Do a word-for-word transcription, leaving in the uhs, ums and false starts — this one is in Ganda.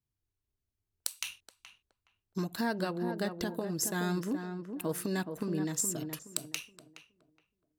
mukaaga bw'ogattako musanvu ofuna kkumi na ssatu.